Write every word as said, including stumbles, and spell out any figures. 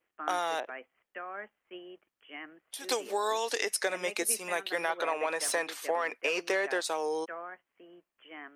Sponsored uh, by Starseed Gem to Studios. The world, it's going to make it seem like you're not going to want to send foreign aid there. There's a Starseed Gem